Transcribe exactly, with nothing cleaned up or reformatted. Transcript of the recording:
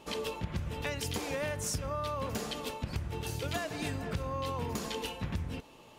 and your spirit soars wherever you go.